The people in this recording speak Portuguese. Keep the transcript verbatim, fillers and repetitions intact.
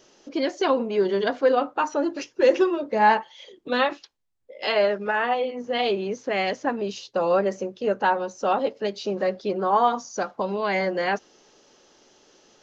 Eu queria ser humilde, eu já fui logo passando em primeiro lugar. Mas é, mas é isso, é essa a minha história, assim, que eu tava só refletindo aqui, nossa, como é, né?